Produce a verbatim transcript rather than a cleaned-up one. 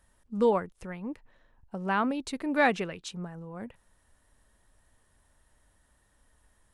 Lord Thring, allow me to congratulate you, my lord.